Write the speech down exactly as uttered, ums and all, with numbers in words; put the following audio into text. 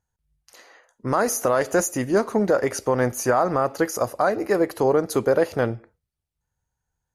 Meist reicht es, die Wirkung der Exponentialmatrix auf einige Vektoren zu berechnen.